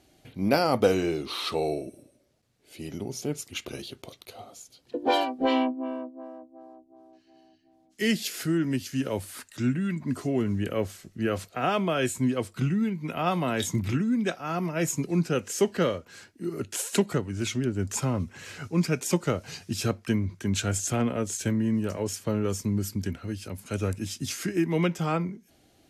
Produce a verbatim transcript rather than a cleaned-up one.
Nabelshow. Fehllos Selbstgespräche Podcast. Ich fühle mich wie auf glühenden Kohlen, wie auf, wie auf Ameisen, wie auf glühenden Ameisen, glühende Ameisen unter Zucker. Zucker, wie ist das schon wieder der Zahn? Unter Zucker. Ich habe den, den scheiß Zahnarzttermin ja ausfallen lassen müssen, den habe ich am Freitag. Ich, ich fühle momentan,